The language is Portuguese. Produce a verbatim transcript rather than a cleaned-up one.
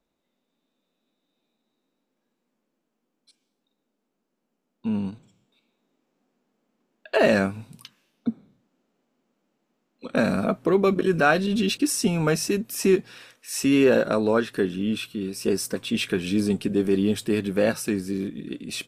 Hum. É, é, a probabilidade diz que sim, mas se, se, se a a lógica diz que, se as estatísticas dizem que deveriam ter diversas e- e-